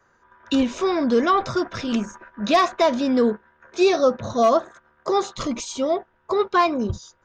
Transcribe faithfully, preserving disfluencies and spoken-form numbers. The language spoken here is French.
Il fonde l'entreprise Gastavino Tir Prof Construction Compagnie.